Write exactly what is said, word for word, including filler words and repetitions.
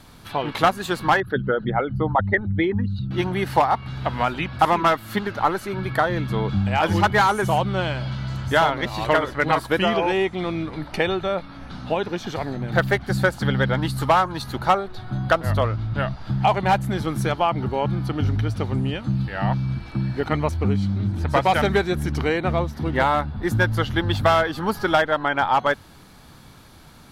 Voll. Ein klassisches Maifeld-Derby halt so, man kennt wenig irgendwie vorab, aber man liebt, aber man findet alles irgendwie geil so. Ja, also es hat ja alles Sonne, ja Sonne, richtig tolles Wetter, viel Wetter Regen und, und Kälte, heute richtig angenehm. Perfektes Festivalwetter, nicht zu warm, nicht zu kalt, ganz ja. toll. Ja. Auch im Herzen ist uns sehr warm geworden, zumindest um Christoph und mir. Ja. Wir können was berichten. Sebastian, Sebastian wird jetzt die Träne rausdrücken. Ja, ist nicht so schlimm. Ich war, ich musste leider meine Arbeit